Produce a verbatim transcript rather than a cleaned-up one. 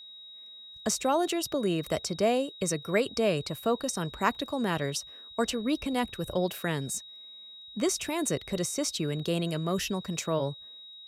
Astrologers believe that today is a great day to focus on practical matters or to reconnect with old friends. This transit could assist you in gaining emotional control.